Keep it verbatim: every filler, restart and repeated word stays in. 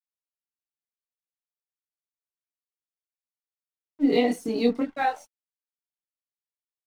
É assim, eu por acaso